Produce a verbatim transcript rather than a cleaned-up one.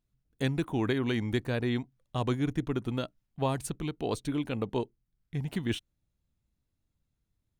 എന്റെ കൂടെയുള്ള ഇന്ത്യക്കാരെയും അപകീർത്തിപ്പെടുത്തുന്ന വാട്ട്സ്ആപ്പിലെ പോസ്റ്റുകൾ കണ്ടപ്പോ എനിക്ക് വിഷ